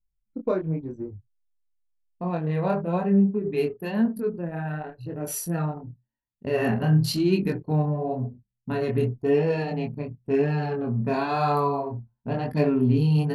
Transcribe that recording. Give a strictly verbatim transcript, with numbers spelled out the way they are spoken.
Tu pode me dizer? Olha, eu adoro M P B, tanto da geração, eh, antiga, como Maria Bethânia, Caetano, Gal, Ana Carolina.